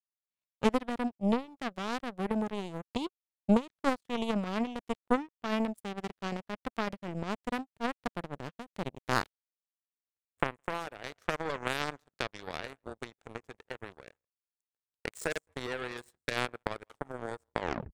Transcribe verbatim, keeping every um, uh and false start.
எதிர்வரும் நீண்ட வார விடுமுறையொட்டி மேற்கு ஆஸ்திரேலிய மாநிலத்திற்குள் பயணம் செய்வதற்கான கட்டுப்பாடுகள் மாத்திரம் தளர்த்தப்படுவதாக தெரிவித்தார். From Friday, travel around W A will be permitted everywhere, except the areas bounded by the Commonwealth border.